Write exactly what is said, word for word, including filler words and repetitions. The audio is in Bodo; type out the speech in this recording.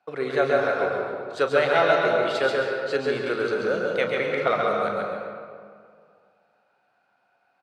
बोरै जानो हागौ जोबनायहालागै बिसोर जोंनि दोलोजोंनो केम्पेइन खालामदोंमोन